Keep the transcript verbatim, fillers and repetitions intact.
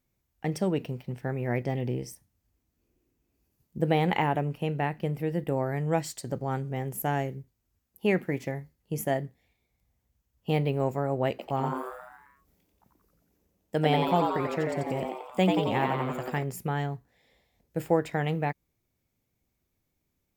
until we can confirm your identities." The man Adam came back in through the door and rushed to the blond man's side. "Here, preacher," he said, handing over a white cloth. The man called preacher took it, thanking Adam with a kind smile, before turning back